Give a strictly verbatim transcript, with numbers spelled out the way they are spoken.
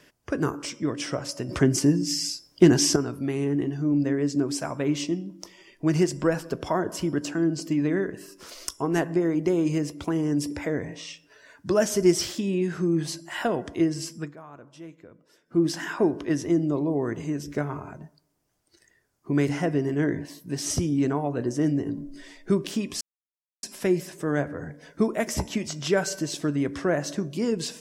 Put not your trust in princes, in a son of man in whom there is no salvation. When his breath departs, he returns to the earth. On that very day, his plans perish. Blessed is he whose help is the God of Jacob, whose hope is in the Lord his God, who made heaven and earth, the sea and all that is in them, who keeps faith forever, who executes justice for the oppressed, who gives